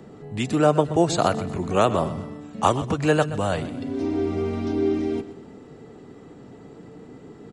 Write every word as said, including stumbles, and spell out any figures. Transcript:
Dito lamang po sa ating programang Ang Paglalakbay.